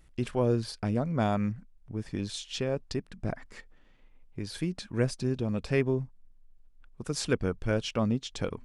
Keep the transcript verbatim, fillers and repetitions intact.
It was a young man with his chair tipped back. His feet rested on a table, with a slipper perched on each toe.